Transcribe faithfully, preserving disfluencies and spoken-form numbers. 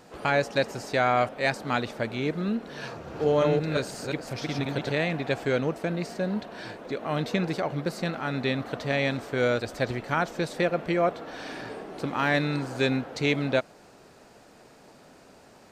Preis letztes Jahr erstmalig vergeben und es gibt verschiedene Kriterien, die dafür notwendig sind. Die orientieren sich auch ein bisschen an den Kriterien für das Zertifikat für Sphäre P J. Zum einen sind Themen der